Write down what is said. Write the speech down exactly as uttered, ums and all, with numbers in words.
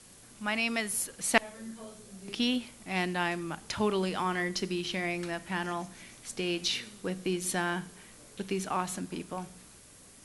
My name is Sarah Suzuki, and I'm totally honored to be sharing the panel stage with these, uh, with these awesome people.